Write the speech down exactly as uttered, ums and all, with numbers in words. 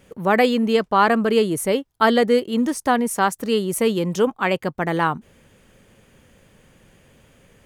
வட இந்திய பாரம்பரிய இசை அல்லது இந்துஸ்தானி சாஸ்திரிய இசை என்றும் அழைக்கப்படலாம்.